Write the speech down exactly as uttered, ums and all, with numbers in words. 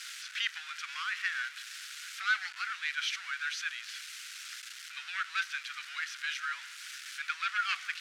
people into my hand, then I will utterly destroy their cities. And the Lord listened to the voice of Israel, and delivered up the